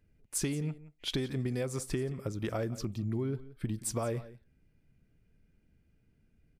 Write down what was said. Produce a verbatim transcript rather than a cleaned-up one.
zehn steht im Binärsystem, also die eins und die null für die zwei.